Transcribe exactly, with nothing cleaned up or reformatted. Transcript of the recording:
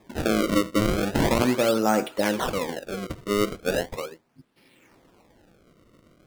Combo like dancehall.